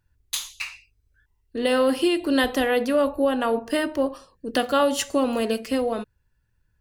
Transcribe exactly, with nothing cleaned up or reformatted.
Leo hii kunatarajiwa kuwa na upepo utakaochukua mwelekeo wa